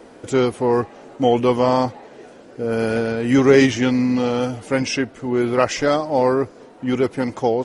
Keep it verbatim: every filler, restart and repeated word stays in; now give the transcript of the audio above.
For Moldova, uh, Eurasian uh, friendship with Russia or European cause.